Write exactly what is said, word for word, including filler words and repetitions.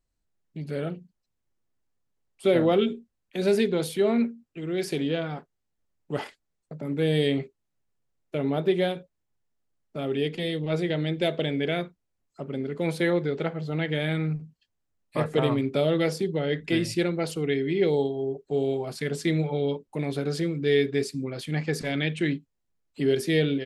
literal. O sea, Claro. igual esa situación yo creo que sería buah, bastante traumática. Habría que básicamente aprender a aprender consejos de otras personas que hayan Pasado. experimentado algo así para ver qué Sí. hicieron para sobrevivir o, o hacer simu- o conocer sim- de, de simulaciones que se han hecho y, y ver si el,